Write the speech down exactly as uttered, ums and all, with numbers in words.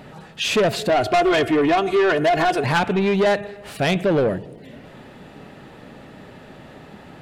shifts to us. By the way, if you're young here and that hasn't happened to you yet, thank the Lord.